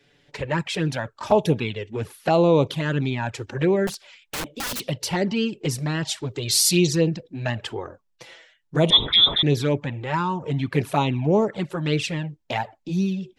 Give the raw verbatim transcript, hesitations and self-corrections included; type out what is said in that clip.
Connections are cultivated with fellow Academy entrepreneurs, and each attendee is matched with a seasoned mentor. Registration is open now, and you can find more information at e